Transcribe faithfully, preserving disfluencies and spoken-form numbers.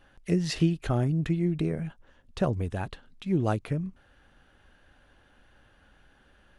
Is he kind to you, dear? Tell me that. Do you like him?"